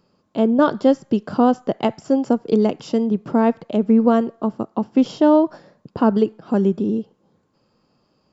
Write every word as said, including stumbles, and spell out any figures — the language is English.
and not just because the absence of election deprived everyone of a official public holiday